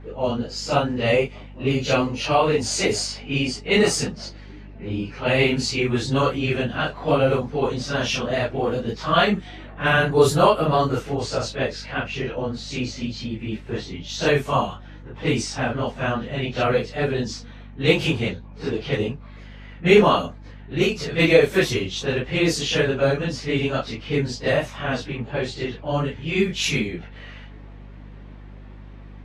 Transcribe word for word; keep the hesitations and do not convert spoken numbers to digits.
on Sunday, Lee Jung-chol insists he's innocent. He claims he was not even at Kuala Lumpur International Airport at the time and was not among the four suspects captured on C C T V footage. So far, the police have not found any direct evidence linking him to the killing. Meanwhile, leaked video footage that appears to show the moments leading up to Kim's death has been posted on YouTube.